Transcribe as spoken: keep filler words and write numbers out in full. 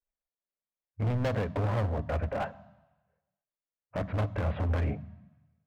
みんなでご飯を食べた。集まって遊んだり、